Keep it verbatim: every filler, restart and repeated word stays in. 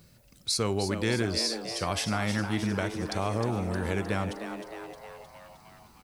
So what so we did is Josh and I interviewed in the back of the Tahoe when we were headed down